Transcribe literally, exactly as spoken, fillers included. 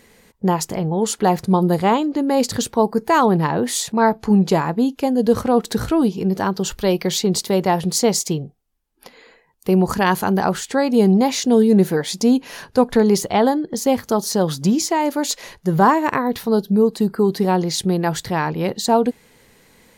Naast Engels blijft Mandarijn de meest gesproken taal in huis, maar Punjabi kende de grootste groei in het aantal sprekers sinds tweeduizend zestien. Demograaf aan de Australian National University, dokter Liz Allen, zegt dat zelfs die cijfers de ware aard van het multiculturalisme in Australië zouden